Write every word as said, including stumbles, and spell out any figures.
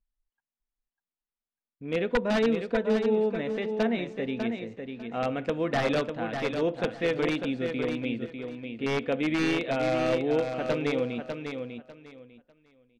मेरे को भाई उसका जो वो मैसेज था ना इस तरीके से, इस तरीके से आ, मतलब वो डायलॉग था कि होप सबसे बड़ी चीज होती है, उम्मीद कि कभी भी आ, वो खत्म नहीं होनी खत्म नहीं होनी